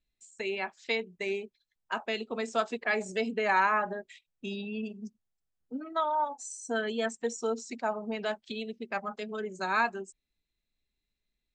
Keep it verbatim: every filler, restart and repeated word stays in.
a feder, a pele começou a ficar esverdeada e nossa, e as pessoas ficavam vendo aquilo e ficavam aterrorizadas.